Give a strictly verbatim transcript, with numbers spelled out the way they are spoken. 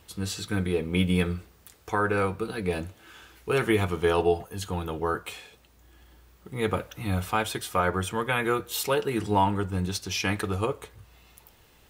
So this is going to be a medium Pardo, but again, whatever you have available is going to work. We're going to get about you know, five, six fibers, and we're going to go slightly longer than just the shank of the hook.